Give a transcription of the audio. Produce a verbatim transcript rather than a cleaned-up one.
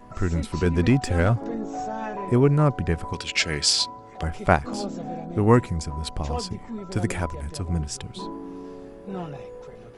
Prudence forbid the detail, it would not be difficult to trace, by facts, the workings of this policy to the cabinets of ministers.